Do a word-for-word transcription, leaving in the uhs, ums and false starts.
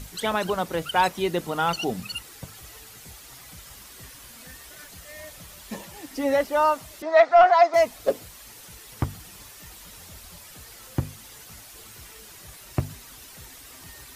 cea mai bună prestație de până acum. cincizeci și opt, cincizeci și nouă, șaizeci!